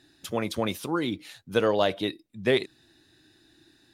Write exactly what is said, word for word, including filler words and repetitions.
twenty twenty-three that are like it. They